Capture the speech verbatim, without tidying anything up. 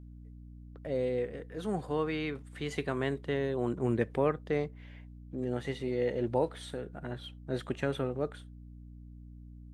Eh, es un hobby físicamente, un, un deporte. No sé si el box, ¿has, has escuchado sobre el box?